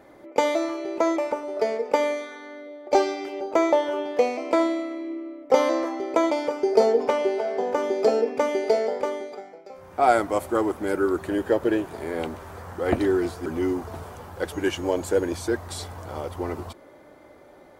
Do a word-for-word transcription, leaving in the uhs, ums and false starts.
Hi, I'm Buff Grubb with Mad River Canoe Company, and right here is the new Expedition one seventy-six. Uh, it's one of the